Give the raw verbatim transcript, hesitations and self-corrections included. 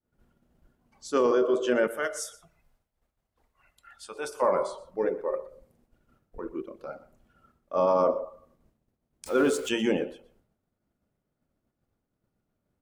So that was GeoMFX. So test harness, boring part. We're good on time. Uh, there is JUnit.